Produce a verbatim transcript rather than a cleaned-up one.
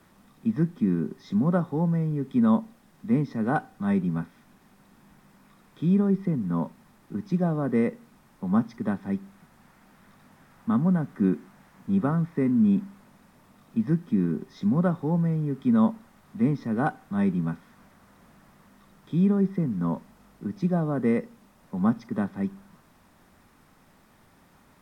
伊豆急下田方面行きの電車が参ります。黄色い線の内側でお待ちください。まもなくにばん線に伊豆急下田方面行きの電車が参ります。黄色い線の内側でお待ちください。